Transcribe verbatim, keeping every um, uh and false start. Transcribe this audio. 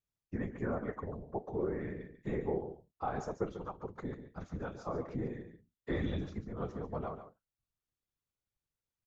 tiene que darle como un poco de ego a esa persona porque al final sabe que él en el fin de no ha sido palabra.